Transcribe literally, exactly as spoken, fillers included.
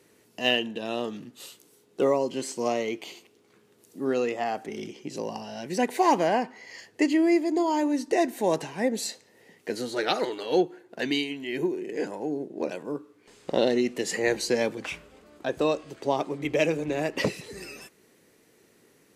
And um, they're all just like really happy he's alive. He's like, Father, did you even know I was dead four times? Because I was like, I don't know. I mean, you, you know, whatever. I'd eat this ham sandwich. I thought the plot would be better than that.